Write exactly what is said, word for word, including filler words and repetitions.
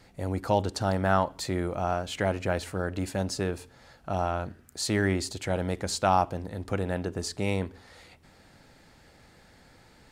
and we called a timeout to uh, strategize for our defensive uh, series to try to make a stop and, and put an end to this game.